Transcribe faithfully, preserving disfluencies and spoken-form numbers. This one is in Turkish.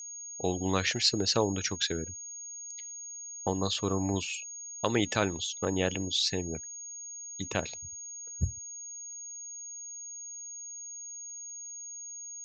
Olgunlaşmışsa mesela onu da çok severim. Ondan sonra muz. Ama ithal muz. Ben yerli muzu sevmiyorum. İthal.